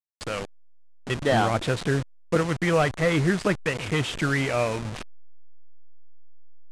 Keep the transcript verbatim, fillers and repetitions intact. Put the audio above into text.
so it'd yeah. be Rochester. But it would be like, hey, here's like the history of